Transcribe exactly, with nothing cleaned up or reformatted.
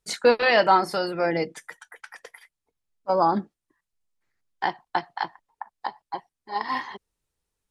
Çıkıyor ya dansöz böyle tık tık tık tık falan.